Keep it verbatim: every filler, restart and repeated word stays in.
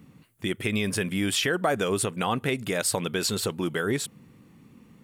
The opinions and views shared by those of non-paid guests on the Business of Blueberries